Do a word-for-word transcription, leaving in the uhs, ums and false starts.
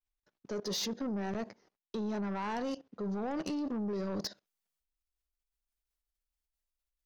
dat de supermerk yn jannewaarje gewoan iepen bliuwt.